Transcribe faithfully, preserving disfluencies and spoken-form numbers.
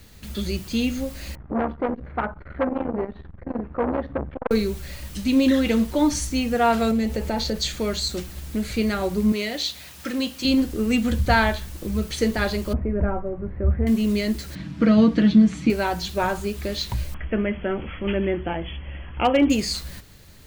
positivo. Nós temos, de facto, famílias que, com este apoio, diminuíram consideravelmente a taxa de esforço no final do mês, permitindo libertar uma percentagem considerável do seu rendimento para outras necessidades básicas que também são fundamentais. Além disso,